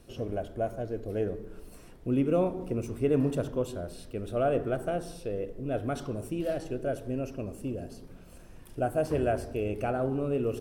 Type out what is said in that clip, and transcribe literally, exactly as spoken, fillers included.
sobre las plazas de Toledo. Un libro que nos sugiere muchas cosas, que nos habla de plazas, eh, unas más conocidas y otras menos conocidas. Plazas en las que cada uno de los